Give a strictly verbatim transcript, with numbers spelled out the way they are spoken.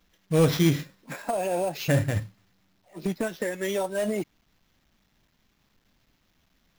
Moi aussi. Oh la vache. Putain, c'est la meilleure de l'année.